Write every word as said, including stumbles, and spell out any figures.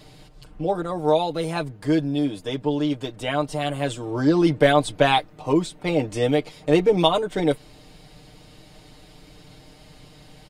Morgan, overall, they have good news. They believe that downtown has really bounced back post-pandemic, and they've been monitoring a